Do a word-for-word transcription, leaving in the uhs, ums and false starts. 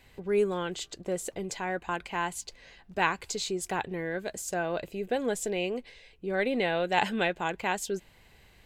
relaunched this entire podcast back to She's Got Nerve. So if you've been listening, you already know that my podcast was